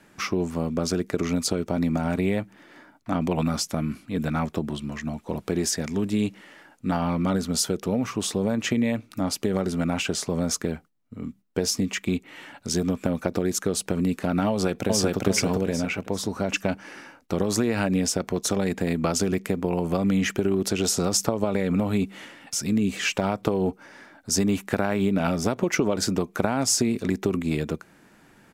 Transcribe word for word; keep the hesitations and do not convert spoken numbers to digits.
v Bazilike Ružencovej Panny Márie. No a bolo nás tam jeden autobus, možno okolo päťdesiat ľudí. No a mali sme svätú omšu v slovenčine, no a spievali sme naše slovenské pesničky z jednotného katolíckeho spevníka. Naozaj presne to, čo hovorí naša poslucháčka, to rozliehanie sa po celej tej bazilike bolo veľmi inšpirujúce, že sa zastavovali aj mnohí z iných štátov, z iných krajín a započúvali si do krásy liturgie.